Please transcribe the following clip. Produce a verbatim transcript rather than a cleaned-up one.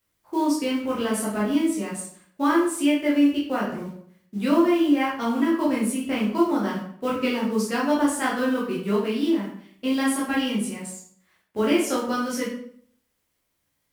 Juzguen por las apariencias. Juan siete veinticuatro. Yo veía a una jovencita incómoda porque la juzgaba basado en lo que yo veía, en las apariencias. Por eso, cuando se